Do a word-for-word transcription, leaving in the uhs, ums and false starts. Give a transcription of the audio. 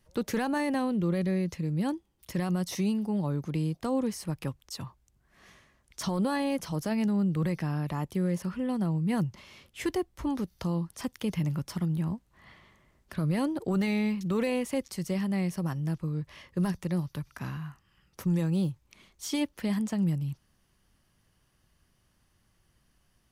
또 드라마에 나온 노래를 들으면 드라마 주인공 얼굴이 떠오를 수밖에 없죠. 전화에 저장해놓은 노래가 라디오에서 흘러나오면 휴대폰부터 찾게 되는 것처럼요. 그러면 오늘 노래 셋 주제 하나에서 만나볼 음악들은 어떨까? 분명히 씨에프의 한 장면이